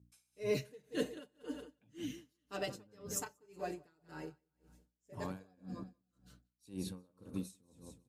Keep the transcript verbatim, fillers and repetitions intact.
E... Vabbè, abbiamo un sacco di qualità, dai. No, eh, sì, sono d'accordissimo.